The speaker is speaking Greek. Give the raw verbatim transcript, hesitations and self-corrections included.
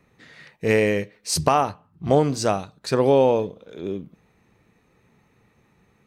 Ε, Σπα, Μόντζα, ξέρω εγώ, ε,